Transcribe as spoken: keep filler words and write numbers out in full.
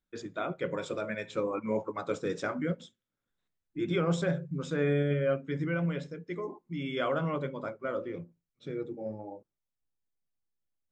y tal, que por eso también he hecho el nuevo formato este de Champions. Y, tío, no sé, no sé, al principio era muy escéptico y ahora no lo tengo tan claro, tío. No sé, tú como...